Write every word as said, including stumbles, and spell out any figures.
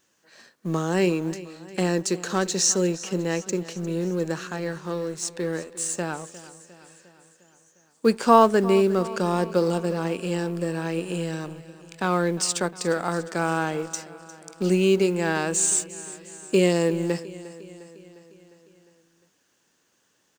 mind, and to consciously connect and commune with the higher Holy Spirit self. We call the name of God, beloved I am that I am, our instructor, our guide, leading us in